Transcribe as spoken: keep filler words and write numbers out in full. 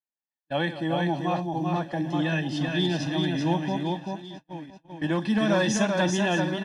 La vez que vamos más con más cantidad de disciplinas, si no me equivoco. Pero quiero agradecer también al